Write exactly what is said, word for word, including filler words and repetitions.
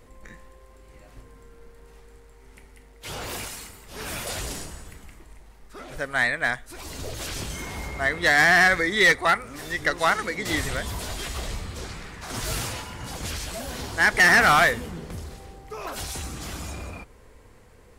Thêm này nữa nè. Này cũng dạ bị gì quán, như cả quán nó bị cái gì thì vậy. Áp ca hết rồi.